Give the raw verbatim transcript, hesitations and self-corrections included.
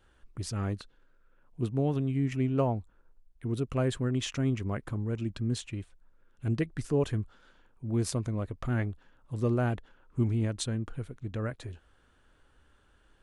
Besides, it was more than usually long. It was a place where any stranger might come readily to mischief, and Dick bethought him, with something like a pang, of the lad whom he had so imperfectly directed.